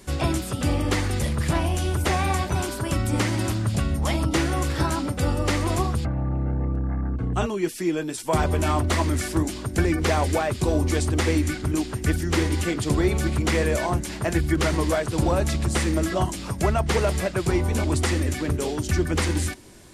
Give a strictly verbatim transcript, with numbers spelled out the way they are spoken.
I know you're feeling this vibe and now I'm coming through. Blinged out white gold dressed in baby blue. If you really came to rave, we can get it on. And if you memorize the words, you can sing along. When I pull up at the rave, you know it's tinted windows, driven to the